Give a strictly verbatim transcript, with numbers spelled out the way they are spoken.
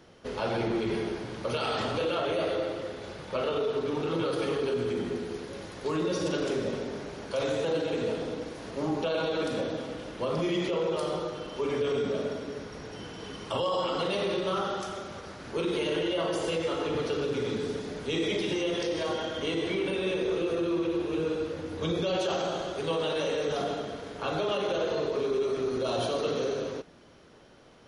അങ്ങനെ ഇങ്ങനെ. പക്ഷെ അതെല്ലാം അറിയാം. വളരെ ബുദ്ധിമുട്ടുള്ള അവസ്ഥയിലൂടെ ലഭിക്കുന്നു. ഒഴിഞ്ഞ സ്ഥലങ്ങളില്ല, കളിസ്ഥലങ്ങളില്ല, കൂട്ടായ്മകളില്ല, വന്നിരിക്കാവുന്ന ഒരിടമില്ല. അപ്പോ അങ്ങനെ വരുന്ന ഒരു കേരളീയ അവസ്ഥയെ നമ്മളിപ്പോ ചെന്നെങ്കിൽ എ പിക്ക് ചെയ്യാൻ പറ്റില്ല. എ പിയുടെ ഒരു ഒരു മുൻകാഴ്ച എന്ന് പറഞ്ഞാൽ എന്താ, അംഗമാലിക്കാർക്ക് ഒരു ഒരു ആശ്വാസം